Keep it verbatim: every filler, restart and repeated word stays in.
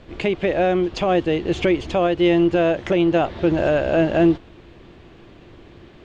Keep it um, tidy, the streets tidy and uh, cleaned up, and, uh, and